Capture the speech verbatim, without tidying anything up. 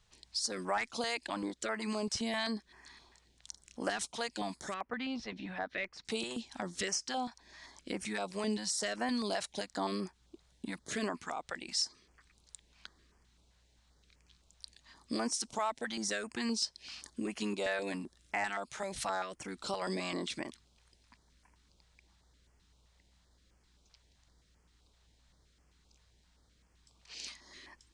So right click on your thirty-one ten, left click on Properties if you have X P or Vista. If you have Windows seven, left click on your printer properties. Once the properties opens, we can go and add our profile through color management.